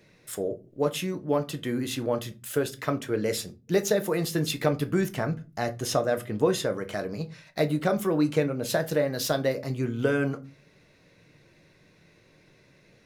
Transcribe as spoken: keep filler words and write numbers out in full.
For what you want to do is you want to first come to a lesson. Let's say, for instance, you come to boot camp at the South African Voiceover Academy, and you come for a weekend on a Saturday and a Sunday, and you learn